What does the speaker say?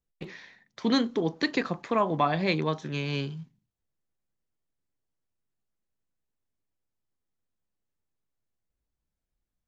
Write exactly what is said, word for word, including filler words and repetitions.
돈은 또 어떻게 갚으라고 말해, 이 와중에.